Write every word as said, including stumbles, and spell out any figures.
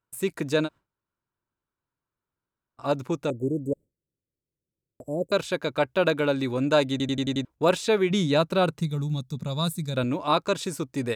ಸಿಖ್ ಜನ ಅದ್ಭುತ ಗುರುದ್ವಾ ಆಕರ್ಷಕ ಕಟ್ಟಡಗಳಲ್ಲಿ ಒಂದಾಗಿ ವರ್ಷವಿಡೀ ಯಾತ್ರಾರ್ಥಿಗಳು ಮತ್ತು ಪ್ರವಾಸಿಗರನ್ನು ಆಕರ್ಷಿಸುತ್ತಿದೆ.